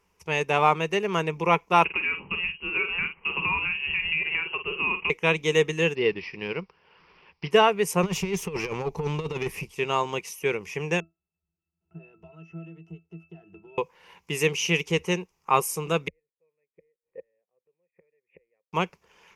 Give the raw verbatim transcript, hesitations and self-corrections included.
etmeye devam edelim. Hani Buraklar tekrar gelebilir diye düşünüyorum. Bir daha bir sana şeyi soracağım. O konuda da bir fikrini almak istiyorum. Şimdi bana şöyle bir teklif geldi. Bu bizim şirketin aslında bir yapmak.